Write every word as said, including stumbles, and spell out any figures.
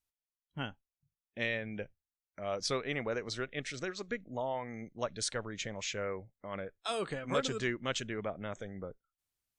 Huh. And uh, so anyway, that was really interesting. There was a big, long, like Discovery Channel show on it. Oh, okay. I've much ado, the... much ado about nothing, but